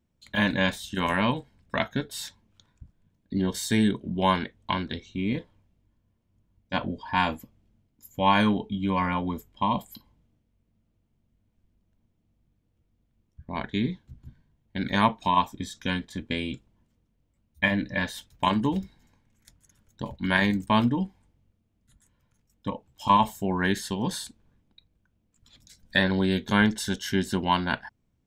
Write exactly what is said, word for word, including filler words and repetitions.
nsurl brackets, and you'll see one under here that will have file U R L with path right here, and our path is going to be nsbundle.mainBundle.path for resource, and we are going to choose the one that